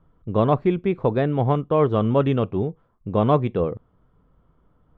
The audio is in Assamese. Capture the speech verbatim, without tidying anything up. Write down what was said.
গণশিল্পী খগেন মহন্তৰ জন্মদিনতো গণগীতৰ